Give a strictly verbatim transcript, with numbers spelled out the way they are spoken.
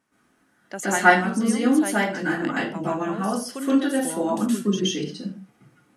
Das, das Heimatmuseum zeigt in einem alten Bauernhaus Funde der Vor- und Frühgeschichte.